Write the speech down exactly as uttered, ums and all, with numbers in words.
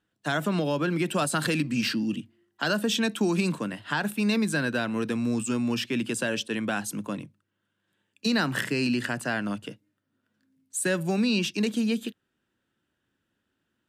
طرف مقابل میگه تو اصلا خیلی بیشعوری. هدفش اینه توهین کنه، حرفی نمیزنه در مورد موضوع مشکلی که سرش داریم بحث میکنیم. اینم خیلی خطرناکه. سومیش اینه که یکی